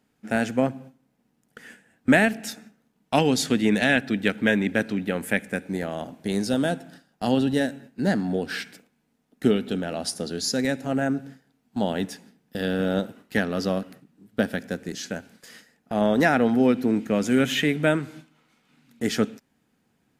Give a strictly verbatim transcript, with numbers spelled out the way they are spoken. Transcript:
Mert ahhoz, hogy én el tudjak menni, be tudjam fektetni a pénzemet, ahhoz ugye nem most költöm el azt az összeget, hanem majd e, kell az a befektetésre. A nyáron voltunk az őrségben, és ott